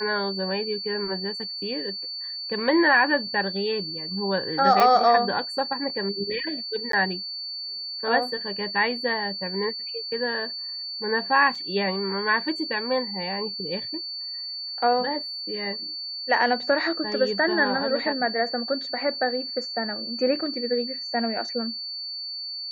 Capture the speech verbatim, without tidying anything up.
انا وزمايلي وكده المدرسة كتير، ك- كملنا العدد بتاع الغياب، يعني هو اه اه الدفعات دي حد اه اقصى فاحنا كملناه وجبنا عليه. فبس اه فكانت عايزة تعمل لنا حاجة كده، ما نفعش يعني، ما ما عرفتش تعملها يعني في الاخر. اه. بس يعني. لا انا بصراحة كنت طيب بستنى ان انا هقول اروح لك. المدرسة، ما كنتش بحب اغيب في الثانوي. انتي ليه كنتي بتغيبي في الثانوي اصلا؟